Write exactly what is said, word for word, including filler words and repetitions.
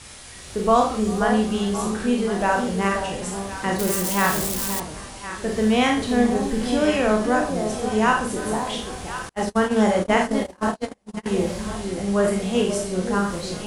The bulk of his money being secreted about the mattress, as was his habit. But the man turned with peculiar abruptness to the opposite section, as one who had a definite object in view and was in haste to accomplish it.